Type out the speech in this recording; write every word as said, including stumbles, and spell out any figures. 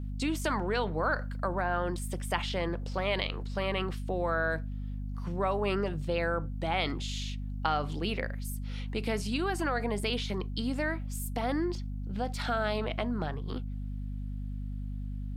do some real work around succession planning, planning for growing their bench of leaders. Because you as an organization either spend the time and money